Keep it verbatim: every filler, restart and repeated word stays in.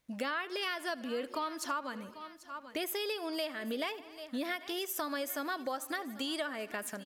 गार्डले आज भिड कम छ भने त्यसैले उनले हामीलाई यहाँ केही समयसम्म बस्न दिइरहेका छन्।